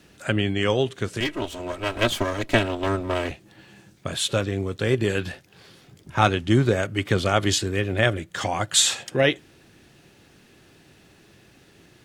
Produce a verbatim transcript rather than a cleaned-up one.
I mean, the old cathedrals and whatnot, that's where I kind of learned my, by studying what they did, how to do that, because obviously they didn't have any caulks. Right.